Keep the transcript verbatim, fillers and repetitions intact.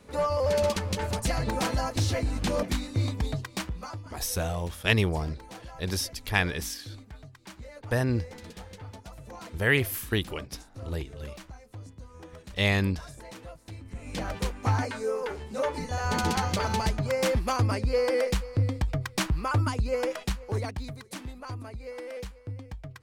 myself, anyone. It just kind of it's been very frequent lately. And